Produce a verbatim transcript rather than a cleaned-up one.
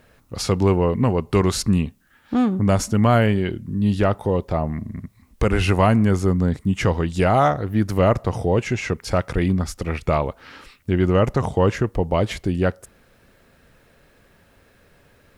Особливо, ну, от до русні. Mm. У нас немає ніякого там переживання за них, нічого. Я відверто хочу, щоб ця країна страждала. Я відверто хочу побачити, як